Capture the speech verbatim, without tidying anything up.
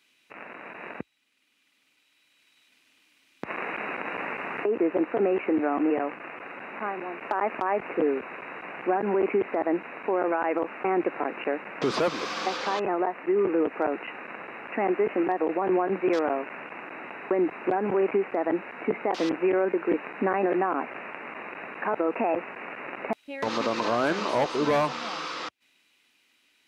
eight is information Romeo. Time one five five two. Runway two seven for arrival and departure. two seven. S I L S Zulu approach. Transition level one one zero. Wind runway two seven, two seven zero degrees, nine or not. Cub okay. Kommen wir dann rein, auch über